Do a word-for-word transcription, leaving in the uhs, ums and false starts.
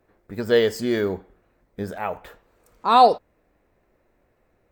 because A S U is out. Out.